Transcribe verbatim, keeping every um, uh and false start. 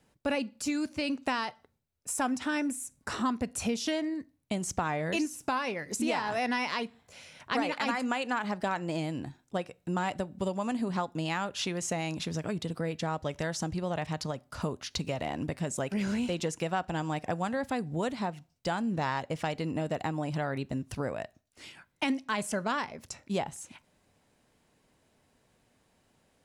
But I do think that sometimes competition inspires. Inspires. Yeah. yeah. And I, I, I right. mean, and I, I might not have gotten in. Like my, the, the woman who helped me out, she was saying, she was like, oh, you did a great job. Like there are some people that I've had to like coach to get in because like really? they just give up. And I'm like, I wonder if I would have done that if I didn't know that Emily had already been through it. And I survived. Yes.